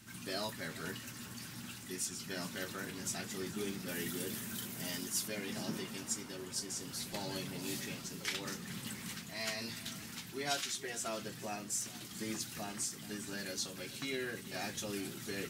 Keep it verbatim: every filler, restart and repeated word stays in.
bell pepper. This is bell pepper, and it's actually doing very good, and it's very healthy. You can see the root systems following the nutrients in the water. And we have to space out the plants. These plants, these lettuce over here, they're actually very